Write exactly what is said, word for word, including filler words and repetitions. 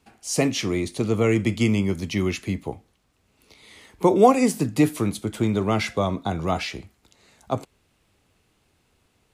centuries to the very beginning of the Jewish people. But what is the difference between the Rashbam and Rashi?